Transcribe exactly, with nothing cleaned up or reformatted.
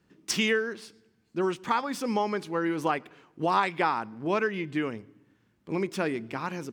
tears. There was probably some moments where he was like, why, God? What are you doing? But let me tell you, God has a